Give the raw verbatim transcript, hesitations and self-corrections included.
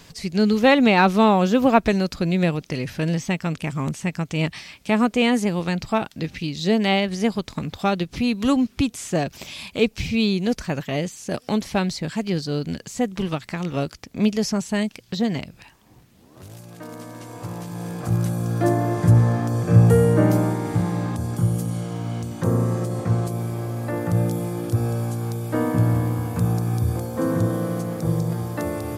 Tout de suite nos nouvelles, mais avant, je vous rappelle notre numéro de téléphone, le cinquante quarante cinquante et un quarante et un zéro vingt-trois depuis Genève, zéro trente-trois depuis Bloempitz. Et puis notre adresse, Ondes Femmes sur Radio Zone, sept boulevard Karl Vogt, mille deux cent cinq, Genève.